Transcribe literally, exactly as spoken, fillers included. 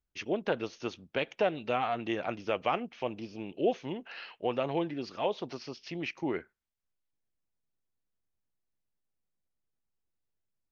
nicht runter. Das, das backt dann da an, die, an dieser Wand von diesem Ofen und dann holen die das raus und das ist ziemlich cool.